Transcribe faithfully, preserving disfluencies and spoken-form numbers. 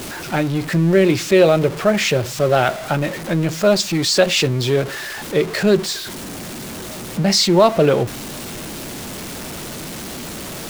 and you can really feel under pressure for that. And it, in your first few sessions, you it could mess you up a little.